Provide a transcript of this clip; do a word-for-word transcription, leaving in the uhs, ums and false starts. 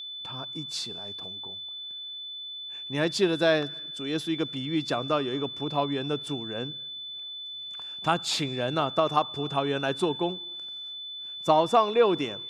他一起来同工。你还记得在主耶稣一个比喻讲到有一个葡萄园的主人，他请人呢、啊、到他葡萄园来做工。早上六点